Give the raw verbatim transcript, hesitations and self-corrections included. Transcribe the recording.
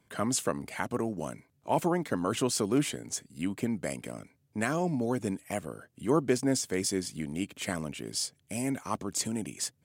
comes from Capital One, offering commercial solutions you can bank on. Now more than ever, your business faces unique challenges and opportunities.